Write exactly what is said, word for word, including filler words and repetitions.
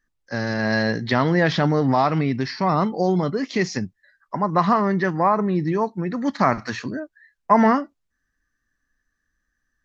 Ee, canlı yaşamı var mıydı? Şu an olmadığı kesin. Ama daha önce var mıydı yok muydu bu tartışılıyor. Ama